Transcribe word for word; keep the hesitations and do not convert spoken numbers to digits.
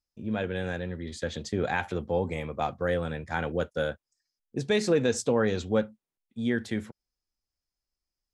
you might've been in that interview session too, after the bowl game about Braylon and kind of what the, it's basically the story is what year two for